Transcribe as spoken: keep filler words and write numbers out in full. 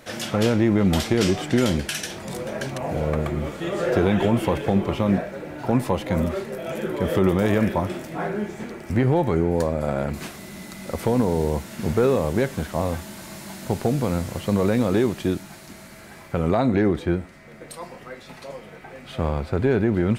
Så er jeg lige ved at montere lidt styring øh, til den grundfospumpe, så grundfos kan, kan følge med hjemmefra. Vi håber jo at, at få nogle, nogle bedre virkningsgrader på pumperne, og så noget længere levetid, eller lang levetid. Så, så det er det, vi ønsker.